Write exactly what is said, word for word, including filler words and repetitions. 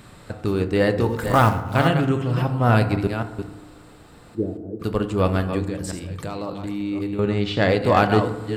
Itu itu ya itu kram karena duduk lama gitu ya. Itu perjuangan juga sih. Kalau di Indonesia itu ada